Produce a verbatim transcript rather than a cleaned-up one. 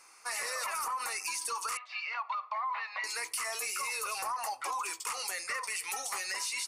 From the east of A T L, but ballin' in the Cali Hills. The mama booty booming, that bitch moving, and she